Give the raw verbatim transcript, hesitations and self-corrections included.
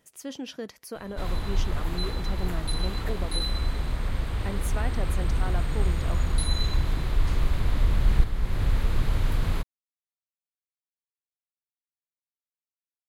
Zwischenschritt zu einer europäischen Armee unter gemeinsamem Oberbefehl. Ein zweiter zentraler Punkt auf